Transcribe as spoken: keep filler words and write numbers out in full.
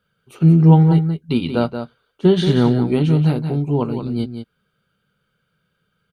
村庄内里的真实人物原生态工作了一年。